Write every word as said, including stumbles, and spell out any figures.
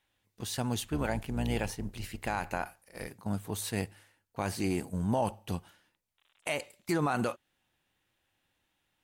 possiamo esprimere anche in maniera semplificata, eh, come fosse quasi un motto. E ti domando,